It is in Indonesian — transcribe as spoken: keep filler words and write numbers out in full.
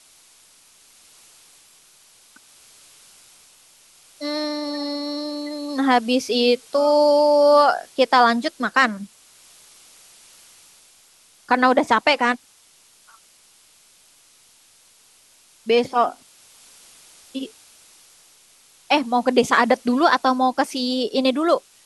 Hmm, habis itu kita lanjut makan. Karena udah capek kan. Besok i- eh mau ke desa adat dulu atau mau ke si ini dulu?